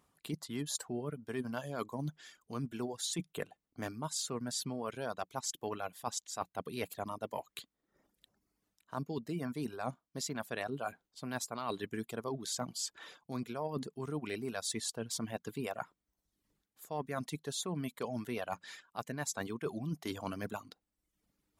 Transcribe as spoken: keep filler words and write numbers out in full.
ljust hår, bruna ögon och en blå cykel med massor med små röda plastbollar fastsatta på ekrarna där bak. Han bodde i en villa med sina föräldrar som nästan aldrig brukade vara osams och en glad och rolig lilla syster som hette Vera. Fabian tyckte så mycket om Vera att det nästan gjorde ont i honom ibland.